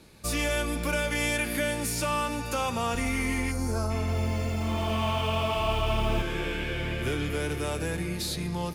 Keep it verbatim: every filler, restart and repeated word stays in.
Siempre Virgen Santa María, del verdaderísimo